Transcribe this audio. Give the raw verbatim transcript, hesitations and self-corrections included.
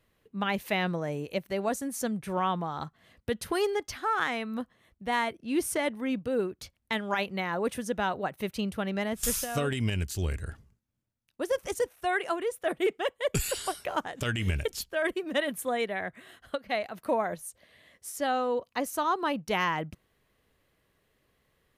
my family if there wasn't some drama between the time that you said reboot and right now, which was about, what, fifteen, twenty minutes or so? thirty minutes later. Was it? Is it thirty? Oh, it is thirty minutes. Oh, my God. thirty minutes. It's thirty minutes later. Okay, of course. So I saw my dad.